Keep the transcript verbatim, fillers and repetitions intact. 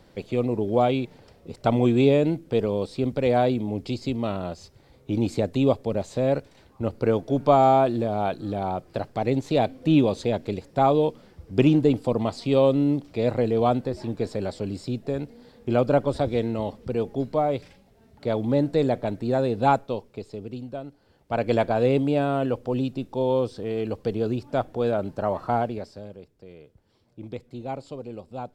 La región Uruguay está muy bien, pero siempre hay muchísimas iniciativas por hacer. Nos preocupa la, la transparencia activa, o sea, que el Estado brinde información que es relevante sin que se la soliciten. Y la otra cosa que nos preocupa es que aumente la cantidad de datos que se brindan para que la academia, los políticos, eh, los periodistas puedan trabajar y hacer, este, investigar sobre los datos.